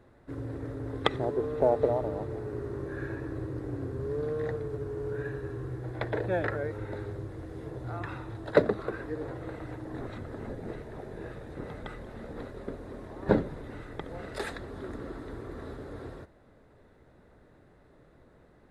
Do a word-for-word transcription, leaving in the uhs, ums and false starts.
I'll just tap it on and off. Okay, right.